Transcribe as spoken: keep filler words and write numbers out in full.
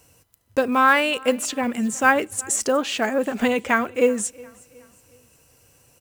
But my Instagram insights still show that my account is